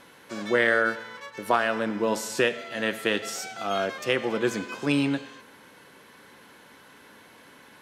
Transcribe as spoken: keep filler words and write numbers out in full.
where the violin will sit, and if it's a table that isn't clean,